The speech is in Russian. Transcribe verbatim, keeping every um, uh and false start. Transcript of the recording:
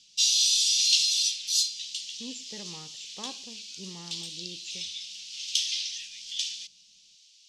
Мистер Макс, папа и мама, дети.